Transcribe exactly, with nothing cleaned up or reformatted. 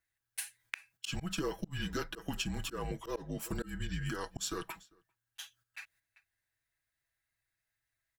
Kimu kyakubiri gattako kimu kya mukaaga ofuna bibiri bya kusatu.